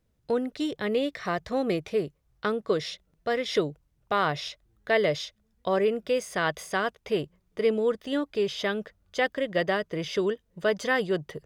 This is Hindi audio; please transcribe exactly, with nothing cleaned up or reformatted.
उनकी अनेक हाथों में थे, अंकुश, परशु, पाश, कलश, और इनके साथ साथ थे, त्रिमूर्तियों के शंख चक्र गदा त्रिशूल वज्रायुध